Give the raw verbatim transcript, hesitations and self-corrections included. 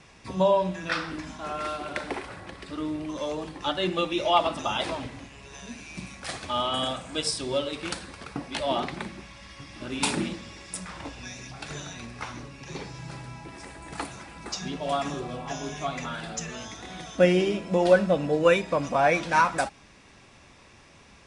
mong thì rung ôn ở đây mới vi o bằng bài không bây xuống lấy cái vi o ri cái vi o mười con vui choi mà phi buôn phần muối phần bảy đáp đập